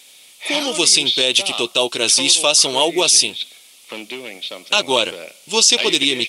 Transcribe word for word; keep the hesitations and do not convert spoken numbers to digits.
Como você impede que Total Crazies façam algo assim? Agora, você poderia me